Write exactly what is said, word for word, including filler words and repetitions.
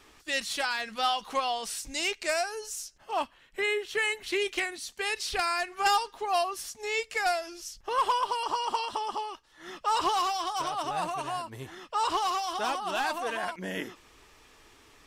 Spitshine Velcro sneakers? Oh, he thinks he can spitshine Velcro sneakers! Stop laughing at me! Stop laughing at me!